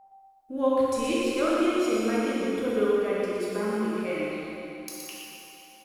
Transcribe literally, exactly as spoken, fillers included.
Wuok tich e odiechieng' ma ji duto dok ga tich bang' weekend.